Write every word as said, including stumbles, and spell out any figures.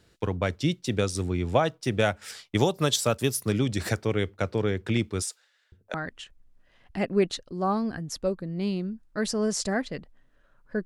поработить тебя, завоевать тебя. И вот, значит, соответственно, люди, которые, которые клипы с... March, at which long unspoken name Ursula started. Her